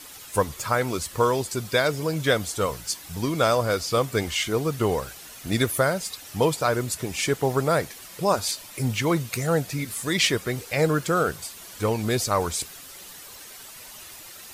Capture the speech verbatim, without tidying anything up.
From timeless pearls to dazzling gemstones, Blue Nile has something she'll adore. Need it fast? Most items can ship overnight. Plus, enjoy guaranteed free shipping and returns. Don't miss our